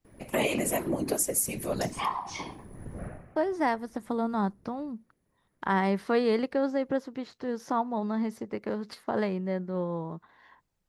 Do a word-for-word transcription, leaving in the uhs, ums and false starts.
Para eles é muito acessível, né? Pois é, você falou no atum. Aí foi ele que eu usei pra substituir o salmão na receita que eu te falei, né? Do